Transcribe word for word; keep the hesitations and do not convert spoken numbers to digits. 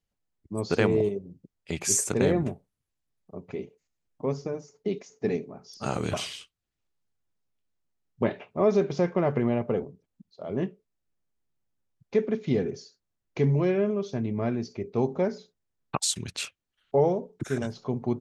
No Extremo. sé, Extremo. extremo. Ok. Cosas extremas. A ver. Va. Bueno, vamos a empezar con la primera pregunta, ¿sale? ¿Qué prefieres? ¿Que mueran los animales que tocas A su mecha. o que las computadoras